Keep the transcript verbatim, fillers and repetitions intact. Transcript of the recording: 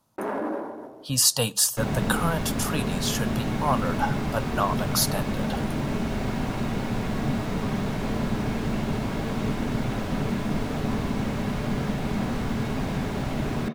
He states that the current treaties should be honored but not extended.